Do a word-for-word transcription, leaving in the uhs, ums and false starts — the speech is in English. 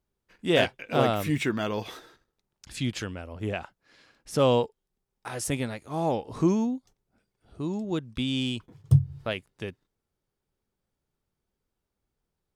Yeah. Like, like um, future metal. Future metal, yeah. So I was thinking like, oh, who who would be like the